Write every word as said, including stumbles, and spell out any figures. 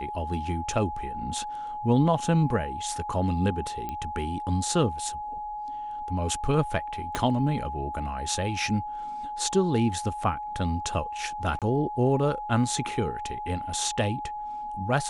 of the utopians will not embrace the common liberty to be unserviceable. The most perfect economy of organisation still leaves the fact untouched that all order and security in a state rests